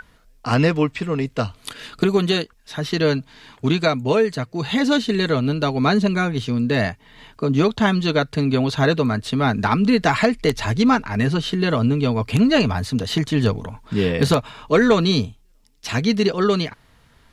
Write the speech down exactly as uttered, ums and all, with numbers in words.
안 해볼 필요는 있다. 그리고 이제 사실은 우리가 뭘 자꾸 해서 신뢰를 얻는다고만 생각하기 쉬운데 그 뉴욕타임즈 같은 경우 사례도 많지만 남들이 다 할 때 자기만 안 해서 신뢰를 얻는 경우가 굉장히 많습니다. 실질적으로. 예. 그래서 언론이 자기들이 언론이